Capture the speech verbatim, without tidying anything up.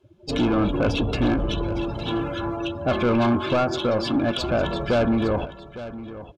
Mosquito infested tent. After a long flat spell, some expats dragged me to a